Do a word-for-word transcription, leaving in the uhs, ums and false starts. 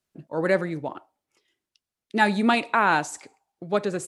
or whatever you want. Now, you might ask, what does a